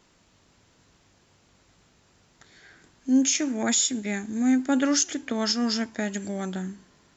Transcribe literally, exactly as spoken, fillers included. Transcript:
ничего себе моей подружки тоже уже пять года